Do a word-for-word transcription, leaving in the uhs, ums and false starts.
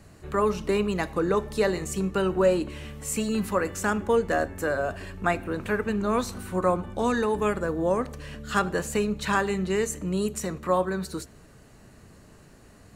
approach them in a colloquial and simple way, seeing, for example, that uh, micro-entrepreneurs from all over the world have the same challenges, needs, and problems to